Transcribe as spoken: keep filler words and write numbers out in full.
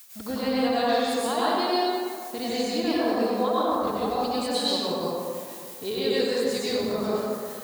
Гуляя на вашей славе, резервированный мама потребовал меня за щеку. И это застегнул.